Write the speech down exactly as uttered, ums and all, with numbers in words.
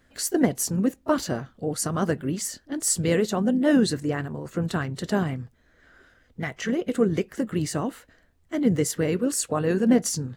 Mix the medicine with butter or some other grease and smear it on the nose of the animal from time to time. Naturally, it will lick the grease off, and in this way will swallow the medicine.